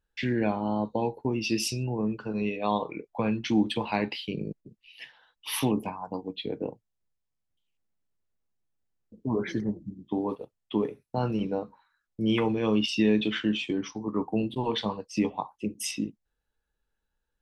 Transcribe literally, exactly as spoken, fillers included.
是啊，包括一些新闻可能也要关注，就还挺复杂的，我觉得做的事情挺多的。对，那你呢？你有没有一些就是学术或者工作上的计划？近期？